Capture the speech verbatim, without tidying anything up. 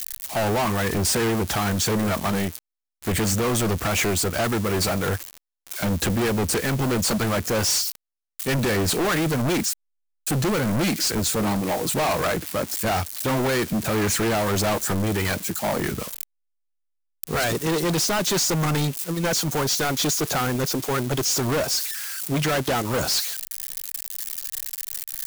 all along, right? Is saving the time, saving that money, because those are the pressures that everybody's under. And to be able to implement something like this in days or even weeks, to do it in weeks is phenomenal as well, right? But yeah, don't wait until you're three hours out from meeting it to call you, though. Right, and, and it's not just the money. I mean, that's important. It's not just the time that's important, but it's the risk. We drive down risk.